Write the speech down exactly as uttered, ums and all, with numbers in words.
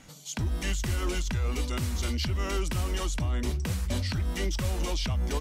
Spooky, scary skeletons and shivers down your spine. Shrieking skulls will shock your